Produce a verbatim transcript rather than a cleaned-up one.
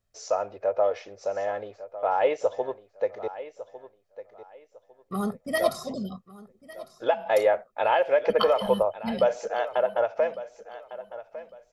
لسه عندي تلاتة وعشرين سنة يعني، فعايز اخد التجربة. ما هو انت كده هتاخدها. لا يعني انا عارف ان انا كده كده هاخدها، بس انا انا فاهم بس انا انا فاهم بس